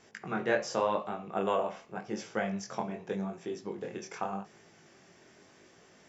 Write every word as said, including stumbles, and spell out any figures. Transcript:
my dad saw um a lot of like his friends commenting on Facebook that his car